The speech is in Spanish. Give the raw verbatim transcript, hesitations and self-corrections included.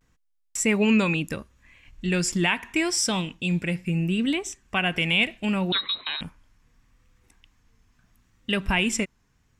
Segundo mito. Los lácteos son imprescindibles para tener unos huevos sanos. Los países